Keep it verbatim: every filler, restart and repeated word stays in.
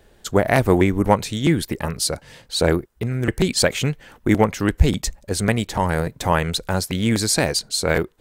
wherever we would want to use the answer. So in the repeat section, we want to repeat as many times as the user says. So